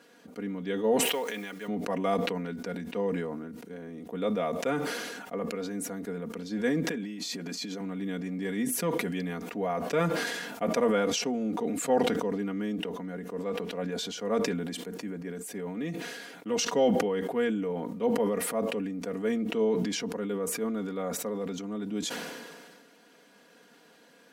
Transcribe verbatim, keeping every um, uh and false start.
primo di agosto, e ne abbiamo parlato nel territorio nel, eh, in quella data, alla presenza anche della Presidente. Lì si è decisa una linea di indirizzo che viene attuata attraverso un, un forte coordinamento, come ha ricordato, tra gli assessorati e le rispettive direzioni. Lo scopo è quello, dopo aver fatto l'intervento di sopraelevazione della strada regionale duecento,